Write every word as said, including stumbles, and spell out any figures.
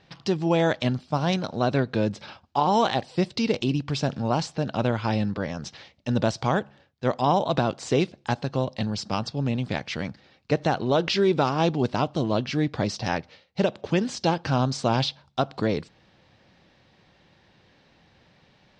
activewear, and fine leather goods, all at fifty to eighty percent less than other high-end brands. And the best part? They're all about safe, ethical, and responsible manufacturing. Get that luxury vibe without the luxury price tag. Hit up quince.com slash upgrade.